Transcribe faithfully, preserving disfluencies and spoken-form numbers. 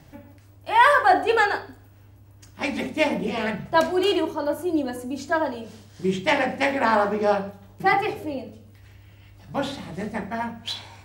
ايه اهبط دي؟ ما انا عايزك تهدي يعني. طب قولي لي وخلصيني بس، بيشتغل ايه؟ بيشتغل تاجر عربيات. فاتح فين؟ بص حضرتك بقى،